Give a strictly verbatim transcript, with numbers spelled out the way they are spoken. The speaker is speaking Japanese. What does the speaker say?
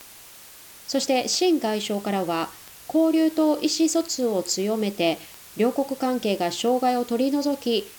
そして秦外相からは、交流と意思疎通を強めて、両国関係が障害を取り除き、